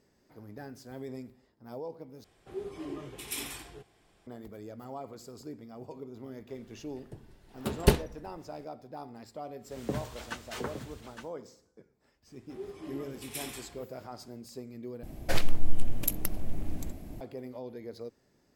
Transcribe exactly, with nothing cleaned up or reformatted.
and we danced and everything. And I woke up this anybody. My wife was still sleeping. I woke up this morning. I came to shul, and there's no one there to daven. So I got to daven, and I started saying brachos, and I was like, "What's with my voice?" See, you realize you can't just go to a chasna and sing and do it. Getting older gets a little.